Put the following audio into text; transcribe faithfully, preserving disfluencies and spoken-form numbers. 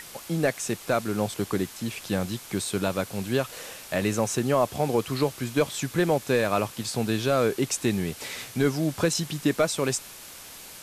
Inacceptable, lance le collectif qui indique que cela va conduire les enseignants à prendre toujours plus d'heures supplémentaires alors qu'ils sont déjà exténués. Ne vous précipitez pas sur les